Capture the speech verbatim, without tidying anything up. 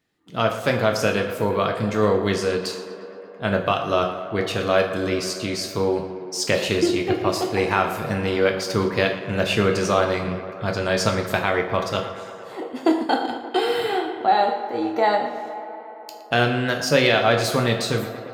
I think I've said it before, but I can draw a wizard and a butler, which are like the least useful sketches you could possibly have in the U X toolkit, unless you're designing, I don't know, something for Harry Potter. Well, there you go. Um, so yeah, I just wanted to